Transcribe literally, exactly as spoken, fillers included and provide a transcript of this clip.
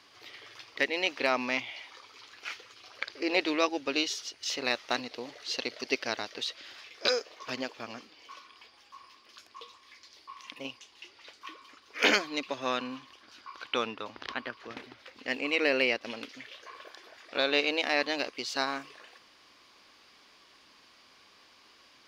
Dan ini grame. Ini dulu aku beli siletan itu seribu tiga ratus. Eh, banyak banget. Nih. Ini pohon kedondong, ada buahnya. Dan ini lele ya teman-teman. Lele ini airnya nggak bisa